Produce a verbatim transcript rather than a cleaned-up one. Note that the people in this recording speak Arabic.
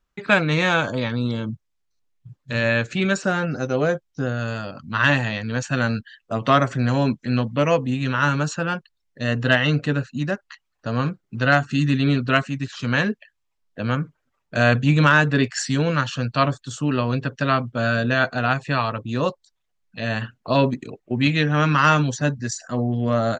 الفكرة إن هي يعني آه، في مثلا أدوات آه، معاها، يعني مثلا لو تعرف إن هو النضارة بيجي معاها مثلا آه، دراعين كده في إيدك. تمام، دراع في إيد اليمين ودراع في إيد الشمال. تمام. آه، بيجي معاها دريكسيون عشان تعرف تسوق لو أنت بتلعب آه، لع- ألعاب فيها عربيات. اه آه، بي- وبيجي كمان معاها مسدس أو